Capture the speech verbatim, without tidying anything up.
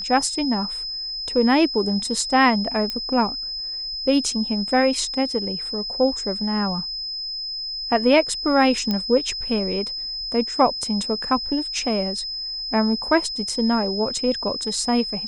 just enough to enable them to stand over Gluck, beating him very steadily for a quarter of an hour, at the expiration of which period they dropped into a couple of chairs and requested to know what he had got to say for